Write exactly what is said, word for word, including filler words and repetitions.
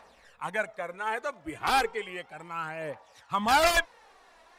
अगर करना है तो बिहार के लिए करना है। हमारा